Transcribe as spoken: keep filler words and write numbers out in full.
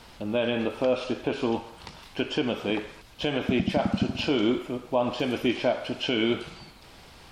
And then in the first epistle to Timothy, Timothy chapter two, First Timothy chapter two,